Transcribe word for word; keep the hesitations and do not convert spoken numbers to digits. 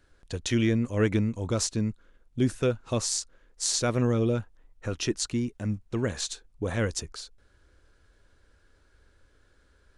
Tertullian, Origen, Augustine, Luther, Huss, Savonarola, Helchitsky, and the rest were heretics.